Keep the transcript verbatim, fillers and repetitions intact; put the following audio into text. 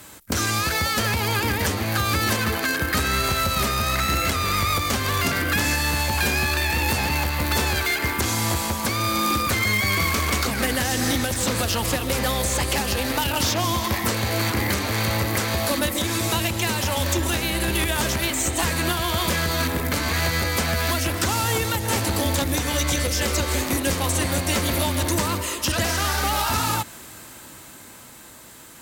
Sauvage enfermé dans sa cage et marchant comme un vieux marécage entouré de nuages et stagnant. Moi je cogne ma tête contre un mur qui rejette une pensée me délivrant de toi. Je t'aime à mort.